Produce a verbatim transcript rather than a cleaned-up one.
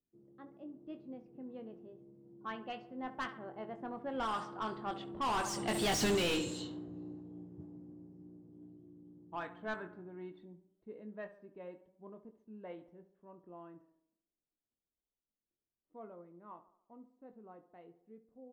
and indigenous communities are engaged in a battle over some of the last untouched parts of Yasuni. I travelled to the region to investigate one of its latest front lines. Following up on satellite-based reports